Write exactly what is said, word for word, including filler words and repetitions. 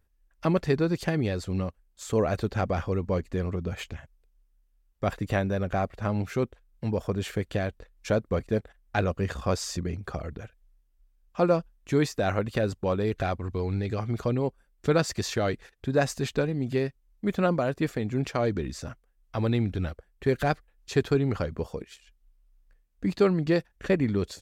اما تعداد کمی از اونا سرعت و تبحر باگدن رو داشتن. وقتی کندن قبر تموم شد، اون با خودش فکر کرد شاید باگدن علاقه خاصی به این کار داره. حالا جویس در حالی که از بالای قبر به اون نگاه میکنه و فلاسک چای تو دستش داره میگه میتونم برات یه فنجون چای بریزم، اما نمیدونم توی قبر چطوری میخوای بخوریش. ویکتور میگه خیلی لطف